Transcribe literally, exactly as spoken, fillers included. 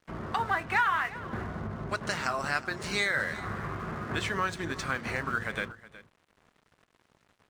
Oh my god! What the hell happened here? This reminds me of the time Hamburger had that...